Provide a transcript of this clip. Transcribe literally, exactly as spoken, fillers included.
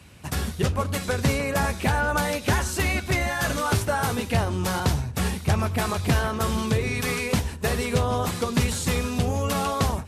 Yo por ti perdí la calma y casi pierdo hasta mi cama. Cama, cama, cama, baby. Te digo con disimulo